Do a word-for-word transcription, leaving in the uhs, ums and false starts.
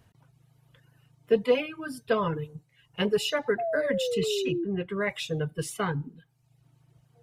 The day was dawning, and the shepherd urged his sheep in the direction of the sun.